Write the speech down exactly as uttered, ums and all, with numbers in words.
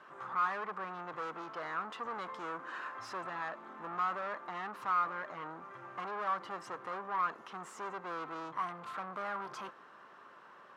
prior to bringing the baby down to the N I C U so that the mother and father and any relatives that they want can see the baby. And from there we take